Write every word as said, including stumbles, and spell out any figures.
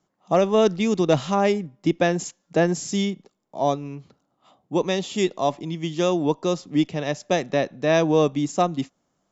However, due to the high dependency on workmanship of individual workers, we can expect that there will be some